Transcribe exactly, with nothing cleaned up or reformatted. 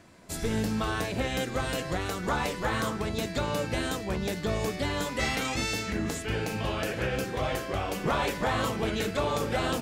Spin my head right round, right round, when you go down, when you go down, down. You spin my head right round, right round, when you go down.